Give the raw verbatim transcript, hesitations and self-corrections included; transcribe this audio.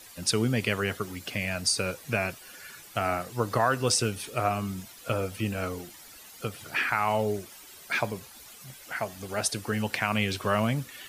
And so we make every effort we can so that uh, regardless of, um, of, you know, of how, how the, how the rest of Greenville County is growing,